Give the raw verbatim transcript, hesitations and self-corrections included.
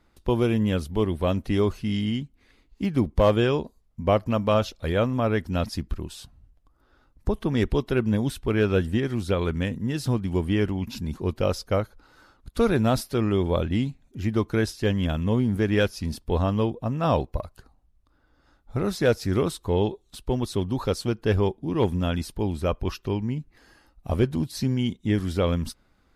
Z poverenia zboru v Antiochii idú Pavel, Barnabáš a Jan Marek na Cyprus. Potom je potrebné usporiadať v Jeruzaleme nezhody vo vieroučných otázkach, ktoré nastoľovali židokresťania novým veriacím z pohanov a naopak. Hroziaci rozkol s pomocou Ducha Svätého urovnali spolu s apoštolmi a vedúcimi Jeruzalem.